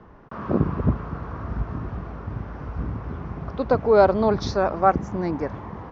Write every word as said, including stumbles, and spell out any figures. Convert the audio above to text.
кто такой арнольд шварценеггер